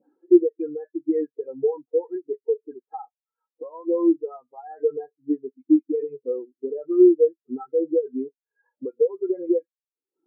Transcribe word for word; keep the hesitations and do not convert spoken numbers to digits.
I think that your messages that are more important get put to the top. For all those uh, Viagra messages that you keep getting for whatever reason, I'm not going to judge you, but those are going to get